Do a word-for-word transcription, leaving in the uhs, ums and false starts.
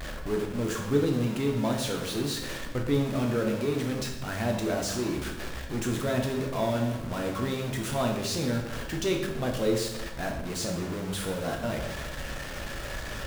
would most willingly give my services, but being under an engagement, I had to ask leave, which was granted on my agreeing to find a singer to take my place at the assembly rooms for that night.